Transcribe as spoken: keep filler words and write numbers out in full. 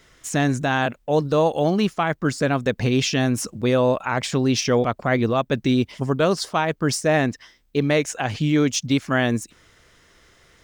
sense that although only five percent of the patients will actually show a coagulopathy, for those five percent, it makes a huge difference.